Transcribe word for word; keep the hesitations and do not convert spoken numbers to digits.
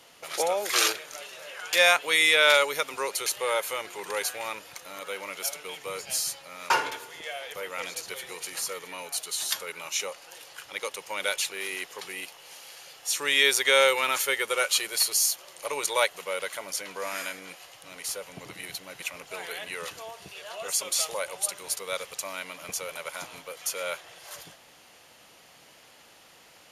Balls or? Yeah, we uh, we had them brought to us by a firm called Race One. Uh, they wanted us to build boats. Um, they ran into difficulties, so the moulds just stayed in our shop. And it got to a point, actually, probably three years ago, when I figured that actually this was... I'd always liked the boat. I come and seen Brian in ninety-seven with a view to maybe trying to build it in Europe. There were some slight obstacles to that at the time, and, and so it never happened. But uh,